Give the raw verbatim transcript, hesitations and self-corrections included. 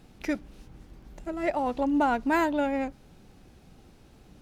คือถ้าไล่ออกลำบากมากเลยอะ